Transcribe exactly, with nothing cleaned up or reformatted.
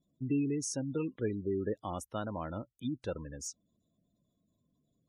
ഇന്ത്യയിലെ സെൻട്രൽ റെയിൽവേയുടെ ആസ്ഥാനമാണ് ഈ ടെർമിനസ്.